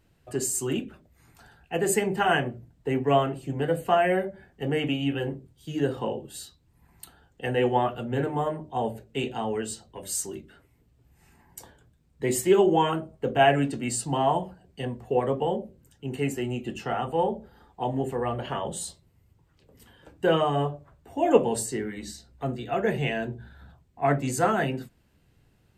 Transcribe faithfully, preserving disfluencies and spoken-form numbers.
to sleep. At the same time, they run humidifier and maybe even heater hose. And they want a minimum of eight hours of sleep. They still want the battery to be small and portable in case they need to travel or move around the house. The portable series, on the other hand, are designed